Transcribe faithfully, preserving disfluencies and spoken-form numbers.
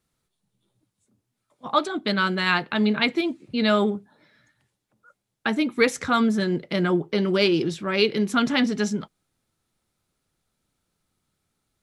Well, I'll jump in on that. I mean, I think, you know, I think risk comes in in, a, in waves, right? And sometimes it doesn't